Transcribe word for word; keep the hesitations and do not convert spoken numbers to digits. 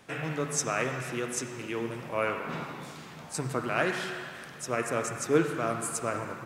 hundertzweiundvierzig Millionen Euro. Zum Vergleich, zweitausendzwölf waren es zweihundertneun